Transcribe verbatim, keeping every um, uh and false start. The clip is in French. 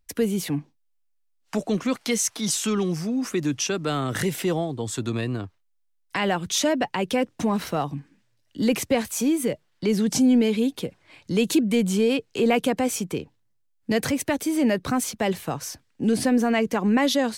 exposition. Pour conclure, qu'est-ce qui, selon vous, fait de Chubb un référent dans ce domaine ? Alors, Chubb a quatre points forts. L'expertise, les outils numériques, l'équipe dédiée et la capacité. Notre expertise est notre principale force. Nous sommes un acteur majeur